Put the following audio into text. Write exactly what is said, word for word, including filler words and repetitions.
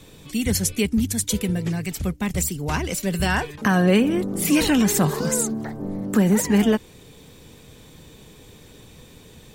Tiro esos tiernitos Chicken McNuggets por partes iguales, ¿verdad? A ver, cierra los ojos. ¿Puedes ver la